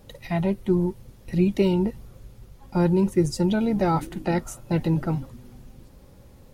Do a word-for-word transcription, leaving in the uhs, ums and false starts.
Added to retained earnings is generally the after-tax net income.